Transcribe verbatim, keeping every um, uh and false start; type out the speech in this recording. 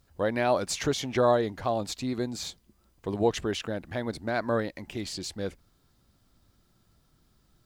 Right now, it's Tristan Jarry and Colin Stevens for the Wilkes-Barre Scranton Penguins, Matt Murray and Casey Smith